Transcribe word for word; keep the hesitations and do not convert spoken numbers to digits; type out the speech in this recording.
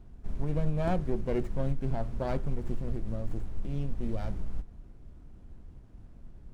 with an ad group that is going to have buy conversational hypnosis in the ad